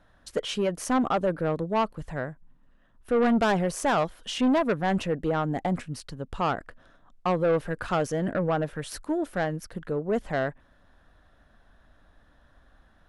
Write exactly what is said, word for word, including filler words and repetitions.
that she had some other girl to walk with her, for when by herself she never ventured beyond the entrance to the park, although if her cousin or one of her school friends could go with her,